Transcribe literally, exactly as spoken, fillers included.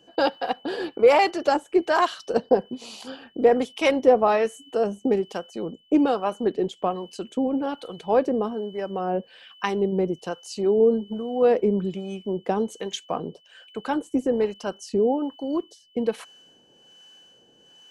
Wer hätte das gedacht? Wer mich kennt, der weiß, dass Meditation immer was mit Entspannung zu tun hat. Und heute machen wir mal eine Meditation nur im Liegen, ganz entspannt. Du kannst diese Meditation gut in der